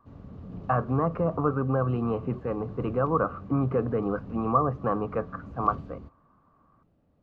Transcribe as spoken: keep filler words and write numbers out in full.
Однако возобновление официальных переговоров никогда не воспринималось нами как самоцель.